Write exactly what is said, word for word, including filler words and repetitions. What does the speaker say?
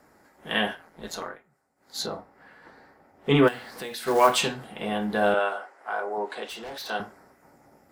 eh, it's alright. So, anyway, thanks for watching, and uh, I will catch you next time.